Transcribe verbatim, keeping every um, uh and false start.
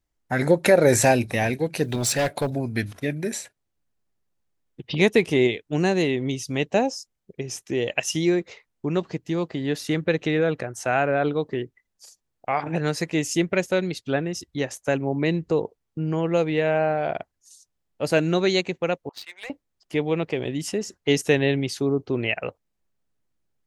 Algo que resalte, algo que no sea común, ¿me entiendes? Fíjate que una de mis metas, este, así un objetivo que yo siempre he querido alcanzar, algo que, ah, no sé, que siempre ha estado en mis planes y hasta el momento no lo había, o sea, no veía que fuera posible. Qué bueno que me dices, es tener mi Suru tuneado.